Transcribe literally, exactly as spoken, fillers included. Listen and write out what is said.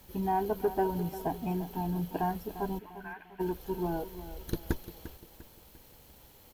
Al final, la protagonista entra en un trance para enamorar al observador.